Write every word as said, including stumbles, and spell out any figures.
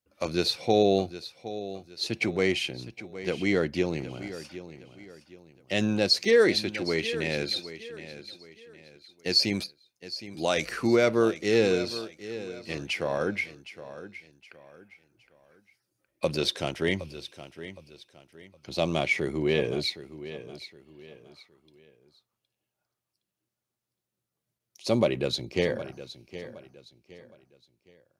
of this whole this whole situation that we are dealing with. And the scary situation is, it seems like whoever is in charge of this country, of this country, of this country, because I'm not sure who is, who is, who is, somebody doesn't care. Somebody doesn't care. Somebody doesn't care. Somebody doesn't care.